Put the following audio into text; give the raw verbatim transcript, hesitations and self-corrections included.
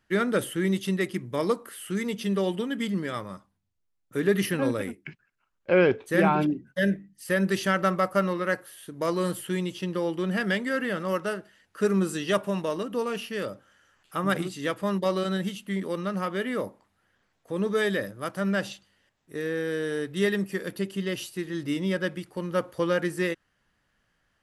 Biliyorsun da suyun içindeki balık suyun içinde olduğunu bilmiyor ama. Öyle düşün olayı. Evet Sen, yani sen, sen dışarıdan bakan olarak balığın suyun içinde olduğunu hemen görüyorsun. Orada kırmızı Japon balığı dolaşıyor. hı Ama hı, hiç Japon balığının hiç dü- ondan haberi yok. Konu böyle. Vatandaş e, diyelim ki ötekileştirildiğini ya da bir konuda polarize